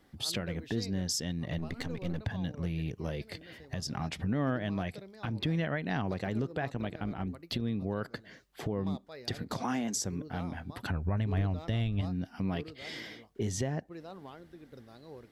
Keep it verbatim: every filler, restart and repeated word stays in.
starting a business and, and becoming independently, like as an entrepreneur. And like, I'm doing that right now. Like I look back, I'm like, I'm, I'm doing work for different clients. I'm, I'm, I'm kind of running my own thing. And I'm like, is that,